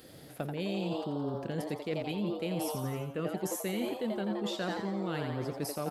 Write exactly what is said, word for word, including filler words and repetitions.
O trânsito aqui é bem intenso, né? Então eu fico sempre tentando puxar para o online, mas o pessoal